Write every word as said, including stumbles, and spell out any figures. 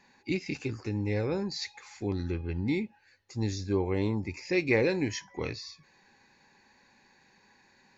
I tikkelt-nniḍen skeffu lebni n tnezduɣin deg taggara n useggas.